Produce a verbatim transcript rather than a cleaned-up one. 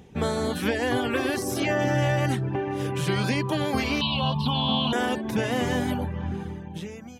Main vers le ciel, je réponds oui à ton appel. J'ai mis